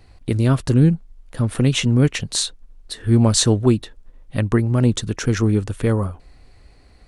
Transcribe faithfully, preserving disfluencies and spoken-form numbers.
In the afternoon come Phoenician merchants, to whom I sell wheat and bring money to the treasury of the Pharaoh.